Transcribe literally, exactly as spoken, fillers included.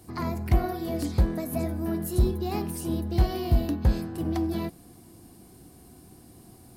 Откроешь, позову тебя к себе.